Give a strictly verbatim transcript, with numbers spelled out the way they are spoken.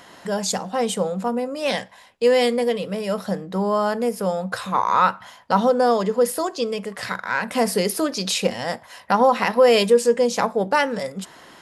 那个小浣熊方便面，因为那个里面有很多那种卡儿，然后呢，我就会收集那个卡，看谁收集全，然后还会就是跟小伙伴们。